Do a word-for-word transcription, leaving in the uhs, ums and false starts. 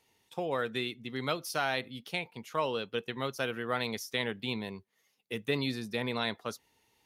Tor, the, the remote side, you can't control it, but if the remote side, if you're running a standard demon, it then uses Dandelion plus